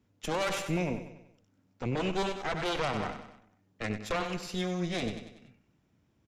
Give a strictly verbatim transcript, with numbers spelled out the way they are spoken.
George Moon, Temenggong Abdul Rahman, and Chong Siu Ying.